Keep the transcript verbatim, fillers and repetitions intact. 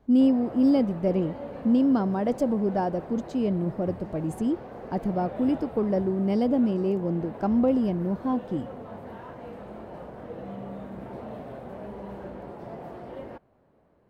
ನೀವು ಇಲ್ಲದಿದ್ದರೆ, ನಿಮ್ಮ ಮಡಚಬಹುದಾದ ಕುರ್ಚಿಯನ್ನು ಹೊರತುಪಡಿಸಿ ಅಥವಾ ಕುಳಿತುಕೊಳ್ಳಲು ನೆಲದ ಮೇಲೆ ಒಂದು ಕಂಬಳಿಯನ್ನು ಹಾಕಿ.